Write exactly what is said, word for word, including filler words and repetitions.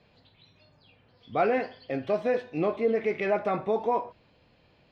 ¿Vale? Entonces no tiene que quedar tampoco